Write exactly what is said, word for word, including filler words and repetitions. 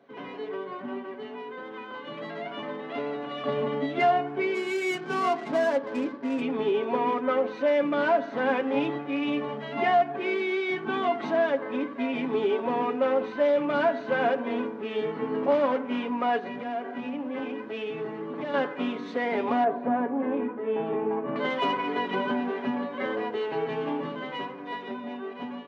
Γιατί δόξα τη τιμή μόνο σε μας ανήκει, γιατί δόξα τη τιμή μόνο σε μας ανήκει, όλοι μας για την νίκη, γιατί σε μας ανήκει.